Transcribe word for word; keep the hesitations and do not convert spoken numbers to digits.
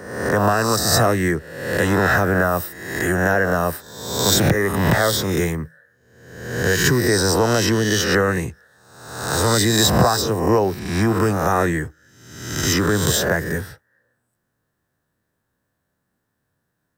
Your mind wants to tell you that you don't have enough, that you're not enough, wants to play the comparison game. And the truth is, as long as you're in this journey, as long as you're in this process of growth, you bring value, because you bring perspective.